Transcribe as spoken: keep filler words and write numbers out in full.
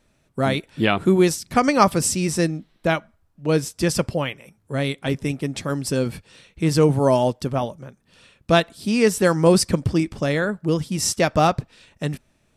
right? Yeah. Who is coming off a season that was disappointing, right? I think in terms of his overall development. But he is their most complete player. Will he step up and